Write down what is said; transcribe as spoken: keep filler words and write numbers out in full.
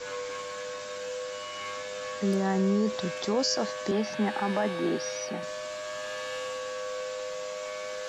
Леонид Утесов. Песня об Одессе.